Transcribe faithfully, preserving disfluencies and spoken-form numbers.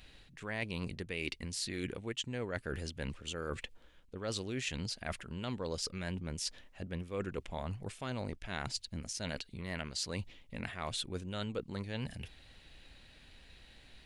Dragging debate ensued, of which no record has been preserved. The resolutions, after numberless amendments had been voted upon, were finally passed in the Senate unanimously, in the House with none but Lincoln and